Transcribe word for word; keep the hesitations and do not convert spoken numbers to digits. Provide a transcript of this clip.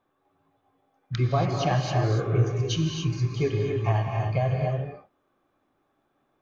The Vice-Chancellor is the Chief Executive and Academic